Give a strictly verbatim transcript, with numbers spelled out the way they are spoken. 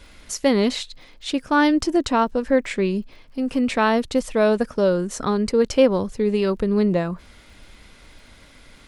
Finished, she climbed to the top of her tree and contrived to throw the clothes onto a table through the open window.